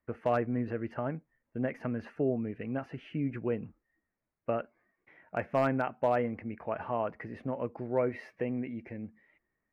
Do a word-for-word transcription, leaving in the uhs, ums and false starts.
for five moves every time. The next time there's four moving. That's a huge win. But I find that buy-in can be quite hard because it's not a gross thing that you can